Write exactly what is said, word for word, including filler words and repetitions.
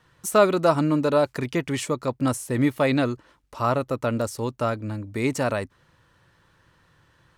ಎರಡ್ಸಾವಿರದ ಹನ್ನೊಂದರ cricket ವಿಶ್ವಕಪ್ನ semifinal Bharat ತಂಡ ಸೋತಾಗ್ ನಂಗ್ ಬೇಜಾರಾಯ್ತು.